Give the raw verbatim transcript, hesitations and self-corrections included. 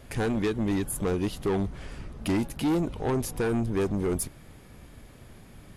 kann, werden wir jetzt mal Richtung Gate gehen und dann werden wir uns